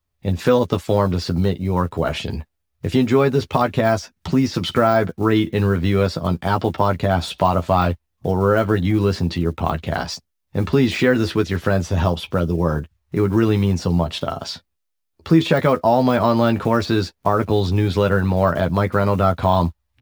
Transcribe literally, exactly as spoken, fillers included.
and fill out the form to submit your question. If you enjoyed this podcast, please subscribe, rate, and review us on Apple Podcasts, Spotify, or wherever you listen to your podcast. And please share this with your friends to help spread the word. It would really mean so much to us. Please check out all my online courses, articles, newsletter, and more at mike reynolds dot com.